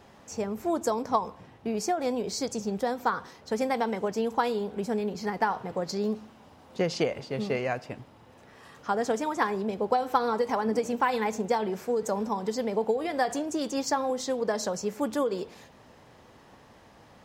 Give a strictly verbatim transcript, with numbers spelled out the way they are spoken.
前副总统吕秀莲女士进行专访。首先代表美国之音欢迎吕秀莲女士来到美国之音。谢谢，谢谢邀请。嗯好的，首先我想以美国官方啊对台湾的最新发言来请教吕副总统，就是美国国务院的经济及商务事务的首席副助理。